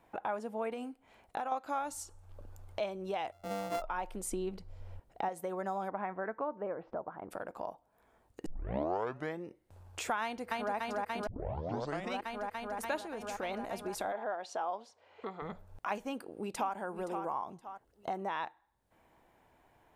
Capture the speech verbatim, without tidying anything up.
I was avoiding at all costs, and yet I conceived as they were no longer behind vertical, they were still behind vertical. I've been trying to correct, correct, correct, especially with Trin, as we started her ourselves. Mm-hmm. I think we taught her really wrong, and that